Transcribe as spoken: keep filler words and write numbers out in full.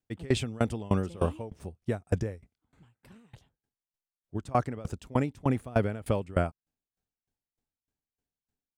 Vacation rental owners are hopeful. Yeah, a day. Oh, my God. We're talking about the twenty twenty-five N F L draft.